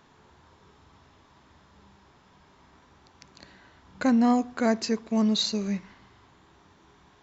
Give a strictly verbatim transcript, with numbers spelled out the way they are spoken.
канал кати конусовой